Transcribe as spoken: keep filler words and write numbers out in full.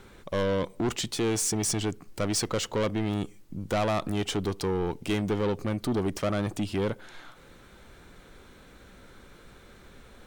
Určite si myslím, že tá vysoká škola by mi dala niečo do toho game developmentu, do vytvárania tých hier.